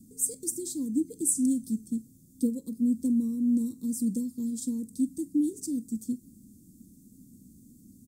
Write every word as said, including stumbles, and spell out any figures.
मुझसे उसने शादी भी इसलिए की थी कि वो अपनी तमाम नाआसूदा ख्वाहिशात की तकमील चाहती थी।